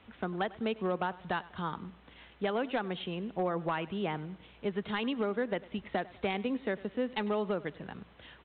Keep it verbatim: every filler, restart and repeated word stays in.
from Let's Make Robots dot com. Yellow Drum Machine, or Y D M, is a tiny rover that seeks out standing surfaces and rolls over to them.